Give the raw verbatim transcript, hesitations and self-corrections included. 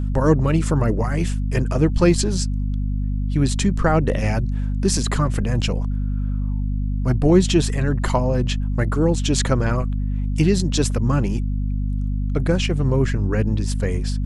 borrowed money from my wife and other places." He was too proud to add, "This is confidential. My boys just entered college. My girls just come out. It isn't just the money." A gush of emotion reddened his face.